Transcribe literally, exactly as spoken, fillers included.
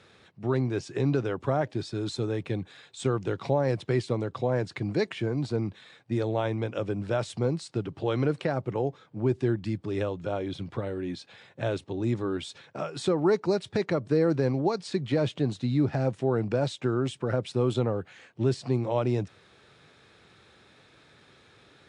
bring this into their practices so they can serve their clients based on their clients' convictions and the alignment of investments, the deployment of capital with their deeply held values and priorities as believers. Uh, so, Rick, let's pick up there then. What suggestions do you have for investors, perhaps those in our listening audience?